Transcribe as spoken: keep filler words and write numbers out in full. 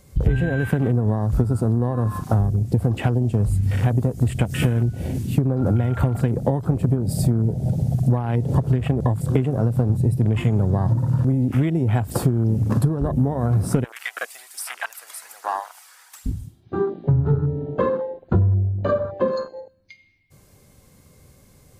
Asian elephant in the wild faces a lot of um, different challenges. Habitat destruction, human-man conflict all contributes to why the population of Asian elephants is diminishing in the wild. We really have to do a lot more so that we can continue to see elephants in the wild.